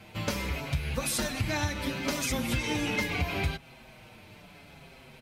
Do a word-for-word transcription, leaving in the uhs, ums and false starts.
Δώσε λιγάκι προσοχή.